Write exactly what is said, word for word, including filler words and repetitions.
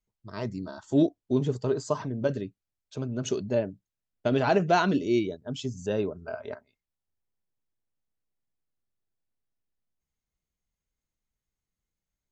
ما عادي، ما فوق وامشي في الطريق الصح من بدري عشان ما تنامش قدام. فمش عارف بقى اعمل ايه، يعني امشي ازاي ولا يعني.